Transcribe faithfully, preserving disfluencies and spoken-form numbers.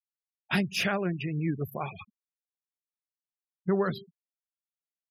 I'm challenging you to follow. In other words,